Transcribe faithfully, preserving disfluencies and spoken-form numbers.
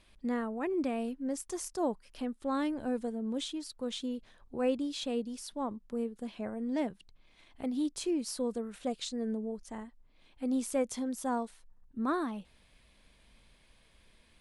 Now one day, Mister Stork came flying over the mushy-squshy, wady-shady swamp where the heron lived, and he too saw the reflection in the water, and he said to himself, "My,